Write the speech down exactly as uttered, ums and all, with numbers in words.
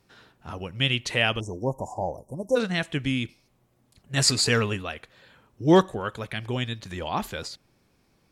uh, what many tab as a workaholic. And it doesn't have to be necessarily like work work, like I'm going into the office.